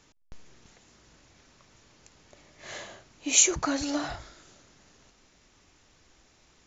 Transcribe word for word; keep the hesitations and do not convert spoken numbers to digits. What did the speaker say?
ищу козла